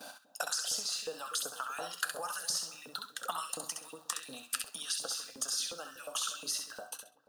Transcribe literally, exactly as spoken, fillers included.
Exercici de llocs de treball que guarden similitud amb el contingut tècnic i especialització del lloc sol·licitat.